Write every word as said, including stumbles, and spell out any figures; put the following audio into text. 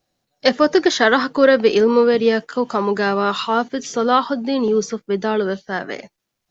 އެފޮތުގެ ޝަރަޙުކުރެއްވި ޢިލްމުވެރިޔަކު ކަމުގައިވާ ޙާފިޟު ޞަލާޙުއްދީނު ޔޫސުފު ވިދާޅުވެފައިވެ